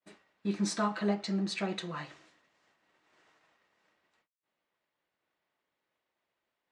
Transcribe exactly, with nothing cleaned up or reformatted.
you can start collecting them straight away.